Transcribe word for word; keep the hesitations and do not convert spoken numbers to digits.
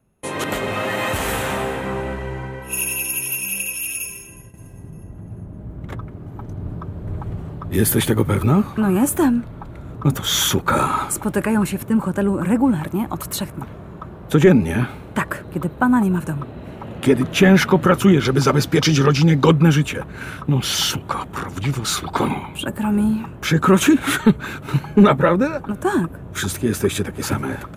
Jesteś tego pewna? No jestem. No to suka. Spotykają się w tym hotelu regularnie od trzech dni. Codziennie? Tak, kiedy pana nie ma w domu. Kiedy ciężko pracuję, żeby zabezpieczyć rodzinie godne życie. No suka, prawdziwa suka. Przykro mi. Przykro ci? Naprawdę? No tak. Wszystkie jesteście takie same.